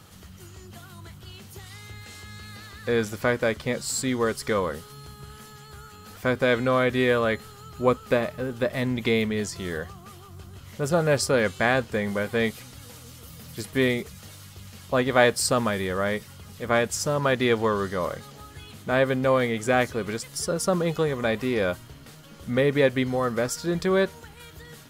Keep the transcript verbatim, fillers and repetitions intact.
is the fact that I can't see where it's going. The fact that I have no idea like what the the end game is here. That's not necessarily a bad thing, but I think just being like if I had some idea, right? If I had some idea of where we're going, not even knowing exactly, but just some inkling of an idea, maybe I'd be more invested into it.